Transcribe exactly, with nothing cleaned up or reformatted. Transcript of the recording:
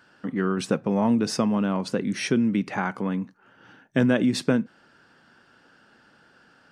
yours that belong to someone else that you shouldn't be tackling, and that you spent